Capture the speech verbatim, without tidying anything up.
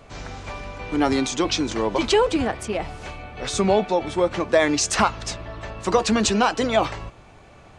Well, now the introduction's over. Did Joe do that to you? Some old bloke was working up there and he's tapped. Forgot to mention that, didn't you?